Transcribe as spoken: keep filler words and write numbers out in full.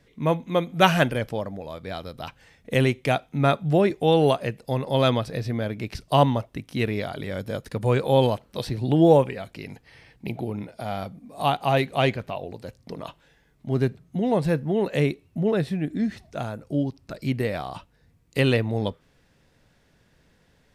Mä, mä vähän reformuloin vielä tätä. Elikkä mä voi olla, että on olemassa esimerkiksi ammattikirjailijoita, jotka voi olla tosi luoviakin niin kuin, ää, a- aikataulutettuna. Mutta mulla on se, että mulla ei, mulla ei synny yhtään uutta ideaa, ellei mulla